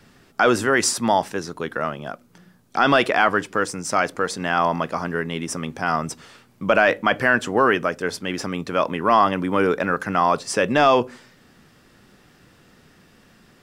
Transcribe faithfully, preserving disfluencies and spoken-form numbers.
I was very small physically growing up. I'm like average person size person now. I'm like one hundred eighty something pounds. But I, my parents were worried, like there's maybe something developed me wrong, and we went to endocrinologist, said no.